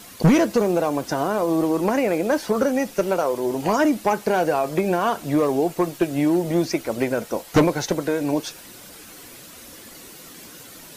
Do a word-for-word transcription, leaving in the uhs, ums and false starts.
வீரத்துறந்தரா மச்சான் ஒரு ஒரு மாதிரி எனக்கு என்ன சொல்றேன்னே தெரியலடா. ஒரு ஒரு மாதிரி பாட்டுறாது அப்படின்னா you are open to new music அப்படின்னு அர்த்தம். ரொம்ப கஷ்டப்பட்டு நோட்ஸ்